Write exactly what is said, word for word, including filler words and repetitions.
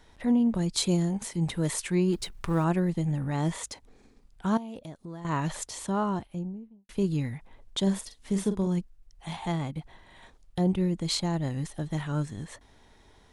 Turning by chance into a street broader than the rest, I at last saw a moving figure just visible ahead under the shadows of the houses.